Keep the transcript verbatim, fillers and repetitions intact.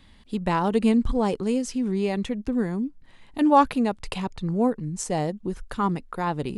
He bowed again politely as he re-entered the room, and walking up to Captain Wharton, said, with comic gravity,